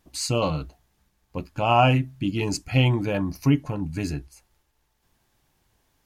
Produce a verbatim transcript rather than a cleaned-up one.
absurd, but Guy begins paying them frequent visits.